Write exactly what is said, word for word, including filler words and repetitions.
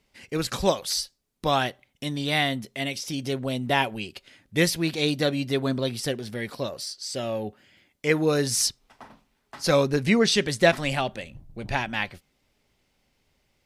It was close, but in the end, N X T did win that week. This week, A E W did win, but like you said, it was very close. So it was, so the viewership is definitely helping with Pat McAfee.